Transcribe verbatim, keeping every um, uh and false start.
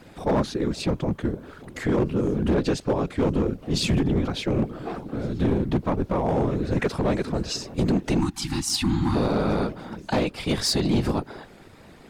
France et aussi en tant que Kurde de la diaspora kurde issue de l'immigration euh, de, de par mes parents dans les années quatre-vingts quatre-vingt-dix. Et donc tes motivations euh, à écrire ce livre,